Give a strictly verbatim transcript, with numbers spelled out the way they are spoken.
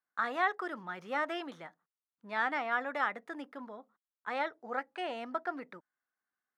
അയാൾക്കൊരു മര്യാദയുമില്ല. ഞാൻ അയാളുടെ അടുത്ത് നിൽക്കുമ്പോൾ അയാൾ ഉറക്കെ ഏമ്പക്കം വിട്ടു.